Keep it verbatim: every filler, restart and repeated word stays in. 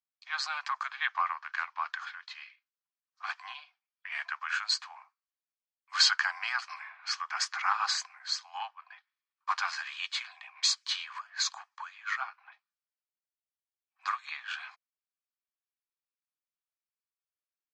Я знаю только две породы горбатых людей. Одни, и это большинство, высокомерные, сладострастные, злобные, подозрительные, мстивые, скупые, жадные. Другие же